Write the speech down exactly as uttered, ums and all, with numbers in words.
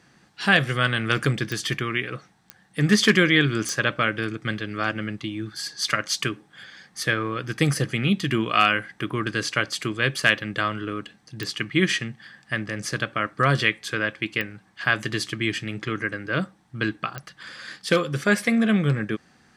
Hi everyone and welcome to this tutorial. In this tutorial we'll set up our development environment to use Struts two. So the things that we need to do are to go to the Struts two website and download the distribution and then set up our project so that we can have the distribution included in the build path. So the first thing that I'm going to do